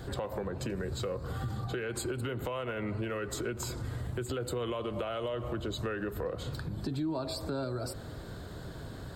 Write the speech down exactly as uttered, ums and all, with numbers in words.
talk for my teammates. So, so yeah, it's it's been fun, and you know, it's it's it's led to a lot of dialogue, which is very good for us. Did you watch the rest?